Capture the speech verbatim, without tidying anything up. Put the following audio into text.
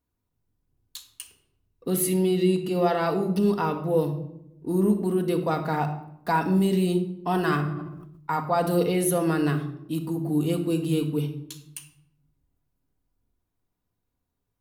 Osimiri kewara ugwu abụọ, urukpuru dịkwa ka ka mmiri ọ na-akwado ịzọ mana ikuku ekweghị ekwe.